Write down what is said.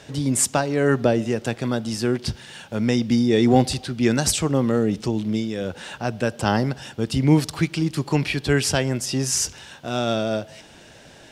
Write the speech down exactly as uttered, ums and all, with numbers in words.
Inspired by the Atacama Desert, uh, maybe uh, he wanted to be an astronomer, he told me uh, at that time, but he moved quickly to computer sciences. Uh,